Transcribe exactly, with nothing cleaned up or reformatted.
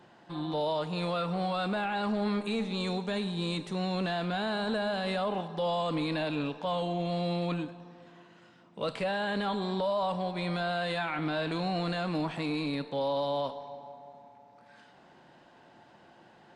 الله وهو معهم إذ يبيتون ما لا يرضى من القول وكان الله بما يعملون محيطا.